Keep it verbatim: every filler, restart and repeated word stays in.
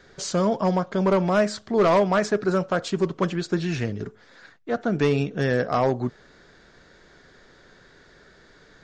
a uma Câmara mais plural, mais representativa do ponto de vista de gênero. E é também é, algo